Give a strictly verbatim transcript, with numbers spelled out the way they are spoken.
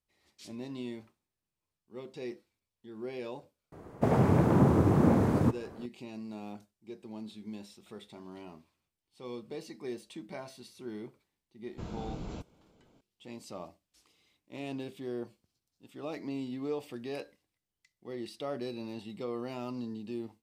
and then you rotate your rail so that you can uh, get the ones you've missed the first time around. So basically it's two passes through to get your whole chainsaw. And if you're if you're like me, you will forget where you started, and as you go around and you do